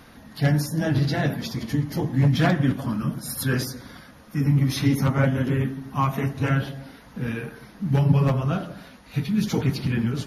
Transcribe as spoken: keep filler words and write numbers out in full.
Kendisinden rica etmiştik. Çünkü çok güncel bir konu. Stres, dediğim gibi şehit haberleri, afetler, e, bombalamalar. Hepimiz çok etkileniyoruz.